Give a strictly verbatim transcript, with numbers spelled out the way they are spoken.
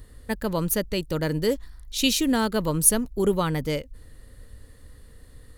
சாணக்க வம்சத்தைத் தொடர்ந்து ஷிஷுநாக வம்சம் உருவானது.